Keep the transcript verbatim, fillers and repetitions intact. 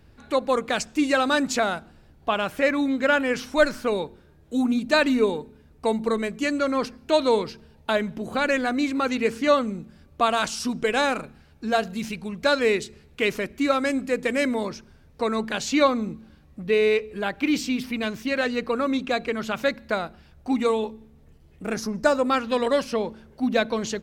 Por Castilla-La Mancha para hacer un gran esfuerzo unitario, comprometiéndonos todos a empujar en la misma dirección para superar las dificultades que efectivamente tenemos con ocasión de la crisis financiera y económica que nos afecta, cuyo resultado más doloroso, cuya consecuencia